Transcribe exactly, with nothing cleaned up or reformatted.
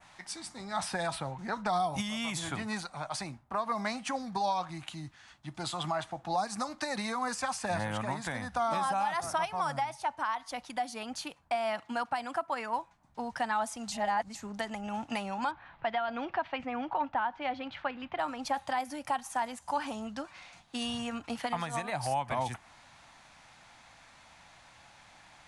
É que vocês têm acesso ao Gerdau. Isso. Diniz, assim, provavelmente um blog que, de pessoas mais populares não teriam esse acesso. É, Acho que é isso tenho. que ele está... Agora, só tá em modéstia à parte aqui da gente, é, o meu pai nunca apoiou o canal, assim, de gerar ajuda nenhum, nenhuma. O pai dela nunca fez nenhum contato e a gente foi literalmente atrás do Ricardo Salles correndo e, infelizmente... Ah, mas ele é Robert...